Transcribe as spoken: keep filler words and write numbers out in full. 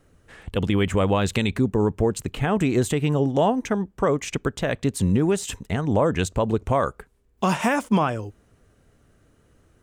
W H Y Y's Kenny Cooper reports the county is taking a long-term approach to protect its newest and largest public park. A half mile